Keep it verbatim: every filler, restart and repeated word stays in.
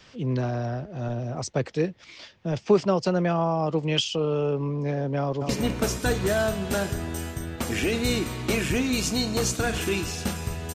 inne aspekty. Wpływ na ocenę miała również... Miała również...